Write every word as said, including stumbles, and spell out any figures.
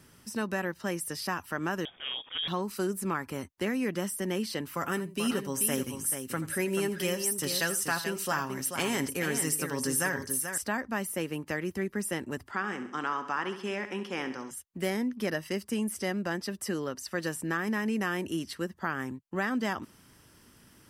There's no better place to shop for Mother's Whole Foods Market. They're your destination for unbeatable, unbeatable savings, savings. From premium, from premium gifts to show-stopping flowers, flowers and irresistible, and irresistible desserts. desserts. Start by saving thirty-three percent with Prime on all body care and candles. Then get a fifteen-stem bunch of tulips for just nine ninety-nine each with Prime. Round out